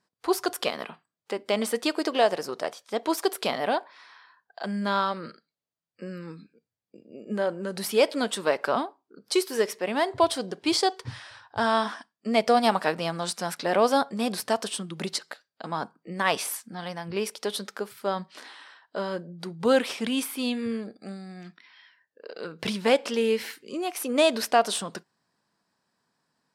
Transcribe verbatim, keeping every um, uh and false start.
пускат скенера. Те, те не са тия, които гледат резултатите. Те пускат скенера на, на, на досието на човека, чисто за експеримент, почват да пишат а, не, то няма как да има множествена склероза, не е достатъчно добричък. Ама nice, нали, на английски точно такъв а, а, добър, хрисим, м- приветлив и някакси не е достатъчно